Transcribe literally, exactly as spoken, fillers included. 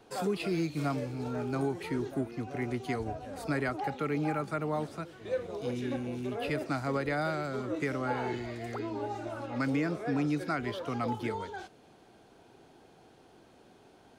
В случае к нам на общую кухню прилетел снаряд, который не разорвался. И, честно говоря, первый момент мы не знали, что нам делать.